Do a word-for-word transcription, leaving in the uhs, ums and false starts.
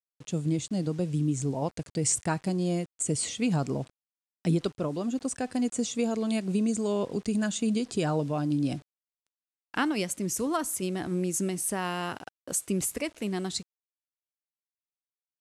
čo v dnešnej dobe vymizlo, tak to je skákanie cez švihadlo. A je to problém, že to skákanie cez švihadlo nejak vymizlo u tých našich detí, alebo ani nie? Áno, ja s tým súhlasím. My sme sa s tým stretli na našich